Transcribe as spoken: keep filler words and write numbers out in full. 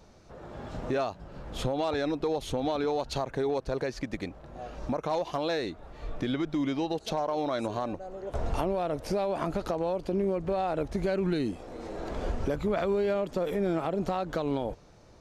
yaa Soomaaliya noo waa Soomaaliya waa charkay oo talka iska digin marka waxaan leeyahay dilba dawladood oo chaara oo aynu haano anu aragtida waxaan ka qaba horta nin walba aragti gaar u leeyahay laakiin waxa weeyaan horta inaan arinta galno